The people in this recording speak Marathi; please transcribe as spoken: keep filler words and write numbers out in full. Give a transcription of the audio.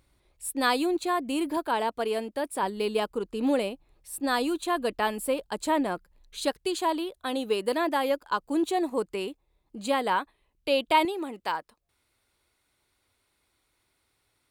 स्नायूंच्या दीर्घकाळापर्यंत चाललेल्या कृतीमुळे स्नायूच्या गटांचे अचानक, शक्तिशाली आणि वेदनादायक आकुंचन होते, ज्याला टेटॅनी म्हणतात.